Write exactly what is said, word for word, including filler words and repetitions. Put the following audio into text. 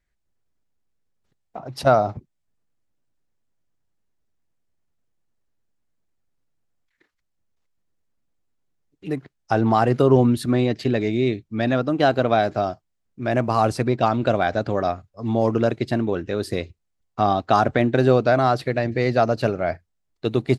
अच्छा। देख, अलमारी तो रूम्स में ही अच्छी लगेगी। मैंने बताऊँ क्या करवाया था। मैंने बाहर से भी काम करवाया था थोड़ा। मॉड्यूलर किचन बोलते हैं उसे। हाँ, कारपेंटर जो होता है ना, आज के टाइम पे ये ज़्यादा चल रहा है। तो तू